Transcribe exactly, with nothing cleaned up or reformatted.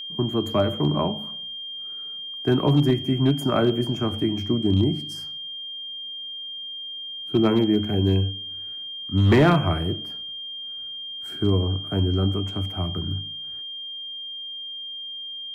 und Verzweiflung auch. Denn offensichtlich nützen alle wissenschaftlichen Studien nichts, solange wir keine Mehrheit für eine Landwirtschaft haben,